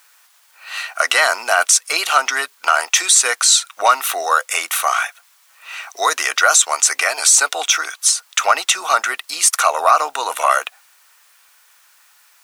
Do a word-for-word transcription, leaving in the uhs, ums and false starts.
Again, that's eight hundred, nine two six, one four eight five. Or the address once again is Simple Truths, twenty-two hundred East Colorado Boulevard,